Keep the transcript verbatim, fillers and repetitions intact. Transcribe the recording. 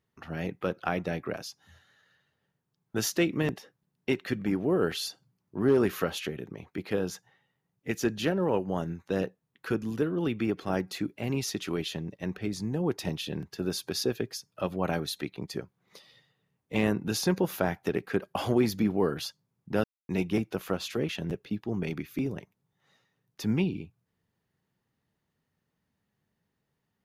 right? But I digress. The statement, "it could be worse," really frustrated me because it's a general one that could literally be applied to any situation and pays no attention to the specifics of what I was speaking to. And the simple fact that it could always be worse doesn't negate the frustration that people may be feeling. To me,